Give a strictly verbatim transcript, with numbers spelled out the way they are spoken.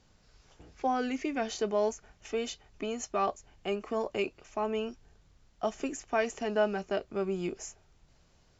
for leafy vegetables fish bean sprouts and quail egg farming a fixed price tender method will be used